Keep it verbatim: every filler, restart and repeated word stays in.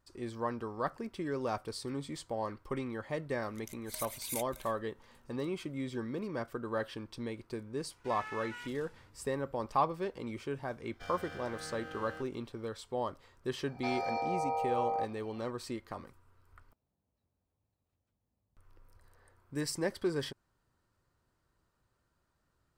is run directly to your left as soon as you spawn, putting your head down, making yourself a smaller target, and then you should use your mini-map for direction to make it to this block right here, stand up on top of it, and you should have a perfect line of sight directly into their spawn. This should be an easy kill and they will never see it coming. This next position